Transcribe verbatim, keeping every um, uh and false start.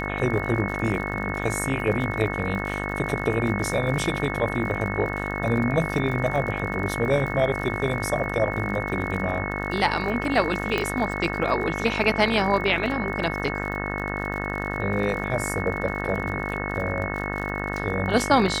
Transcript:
حلو حلو كثير، يعني بتحسيه غريب هيك، يعني فكرته غريب، بس أنا مش الفكرة فيه بحبه، أنا الممثل اللي معاه بحبه، بس ما دامك ما عرفت الفيلم صعب تعرف الممثل اللي معاه. لا ممكن لو قلت لي اسمه افتكره، او قلت لي حاجة تانية هو بيعملها ممكن افتكره. إيه، هسه بتذكر لك. آه، إيه، خلاص لو مش